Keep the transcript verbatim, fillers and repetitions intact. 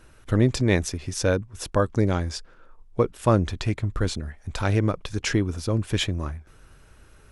Turning to Nancy, he said, with sparkling eyes, "What fun to take him prisoner and tie him up to the tree with his own fishing line."